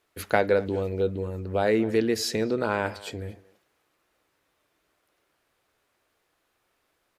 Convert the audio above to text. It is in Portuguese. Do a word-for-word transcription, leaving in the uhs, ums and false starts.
ficar graduando, graduando. Vai envelhecendo na arte, né?